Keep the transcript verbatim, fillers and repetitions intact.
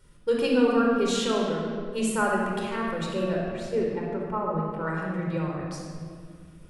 Looking over his shoulder, he saw that the Kaffirs gave up pursuit after following for a hundred yards.